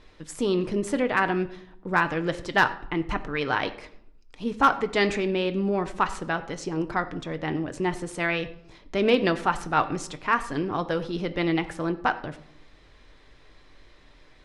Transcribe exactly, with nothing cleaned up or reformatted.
scene considered Adam rather lifted up and peppery-like. He thought the gentry made more fuss about this young carpenter than was necessary. They made no fuss about Mister Casson, although he had been an excellent butler.